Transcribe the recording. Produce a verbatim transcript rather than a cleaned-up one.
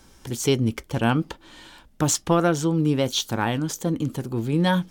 predsednik Trump, pa sporazum ni več trajnosten in trgovina